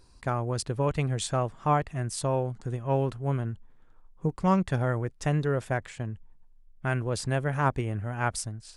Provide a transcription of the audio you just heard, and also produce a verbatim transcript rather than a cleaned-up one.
Kao was devoting herself heart and soul to the old woman, who clung to her with tender affection, and was never happy in her absence.